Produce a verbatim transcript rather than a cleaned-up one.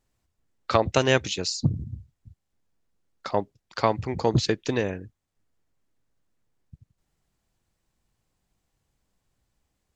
Kampta ne yapacağız? Kamp, kampın konsepti ne yani?